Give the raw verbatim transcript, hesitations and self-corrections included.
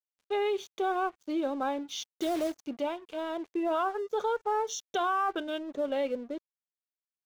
Ich darf Sie um ein stilles Gedenken für unsere verstorbenen Kollegen bitten.